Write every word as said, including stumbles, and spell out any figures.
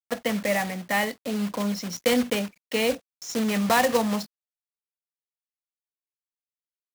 temperamental e inconsistente que, sin embargo, mostró